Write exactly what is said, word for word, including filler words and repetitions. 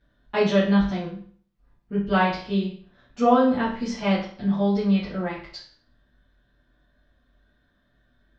"I dread nothing," replied he, drawing up his head and holding it erect.